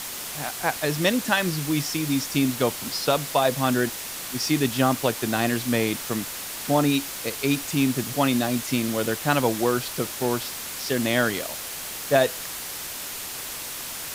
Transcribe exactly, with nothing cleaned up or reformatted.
as many times as we see these teams go from sub five hundred, we see the jump like the Niners made from twenty eighteen to twenty nineteen, where they're kind of a worst to first scenario. That